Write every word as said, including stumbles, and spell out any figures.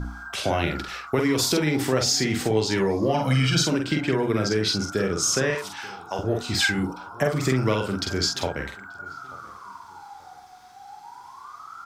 client. Whether you're studying for S C four oh one or you just want to keep your organization's data safe, I'll walk you through everything relevant to this topic.